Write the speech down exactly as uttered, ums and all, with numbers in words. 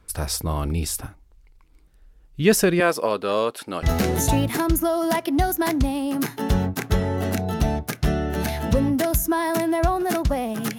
مستثنا نیستند. یه سری از عادات ناچیز.